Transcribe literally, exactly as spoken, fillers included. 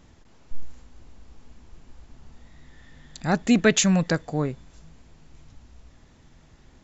а ты почему такой